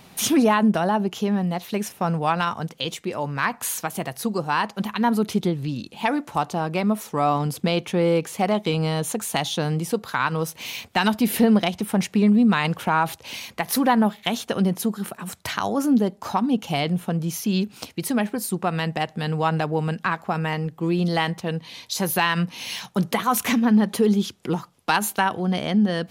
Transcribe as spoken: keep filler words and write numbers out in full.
siebzig Milliarden Dollar bekäme Netflix von Warner und H B O Max, was ja dazugehört. Unter anderem so Titel wie Harry Potter, Game of Thrones, Matrix, Herr der Ringe, Succession, Die Sopranos. Dann noch die Filmrechte von Spielen wie Minecraft. Dazu dann noch Rechte und den Zugriff auf tausende Comichelden von D C, wie zum Beispiel Superman, Batman, Wonder Woman, Aquaman, Green Lantern, Shazam. Und daraus kann man natürlich Blockbuster ohne Ende